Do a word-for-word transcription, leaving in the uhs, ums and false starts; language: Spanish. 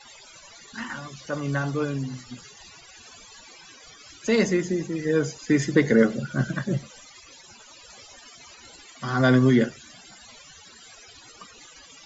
Ah, caminando en... Sí, sí, sí, sí, es- sí, sí te creo. Ah, dale, muy bien.